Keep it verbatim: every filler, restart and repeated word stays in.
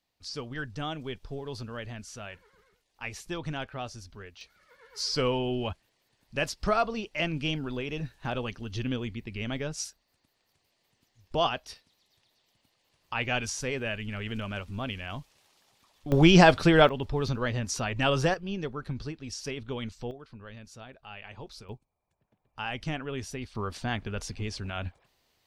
So we're done with portals on the right-hand side. I still cannot cross this bridge. So that's probably endgame related, how to like legitimately beat the game, I guess. But I gotta say that, you know, even though I'm out of money now, we have cleared out all the portals on the right-hand side. Now, does that mean that we're completely safe going forward from the right-hand side? I, I hope so. I can't really say for a fact that that's the case or not.